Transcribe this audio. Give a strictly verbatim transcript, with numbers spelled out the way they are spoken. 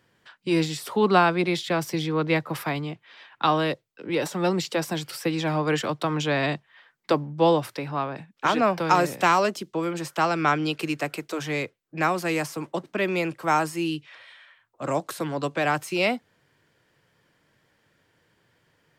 Ježiš, schudla, vyriešila si život, ako fajne. Ale ja som veľmi šťastná, že tu sedíš a hovoríš o tom, že to bolo v tej hlave. Áno, ale je... stále ti poviem, že stále mám niekedy takéto, že naozaj ja som od premien kvázi rok som od operácie